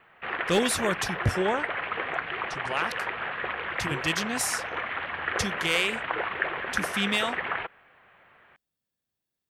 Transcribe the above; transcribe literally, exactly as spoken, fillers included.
Those who are too poor, too black, too indigenous, too gay, too female,